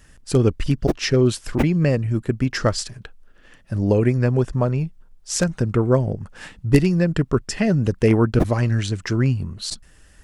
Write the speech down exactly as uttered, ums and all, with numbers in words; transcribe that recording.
So the people chose three men who could be trusted, and loading them with money, sent them to Rome, bidding them to pretend that they were diviners of dreams.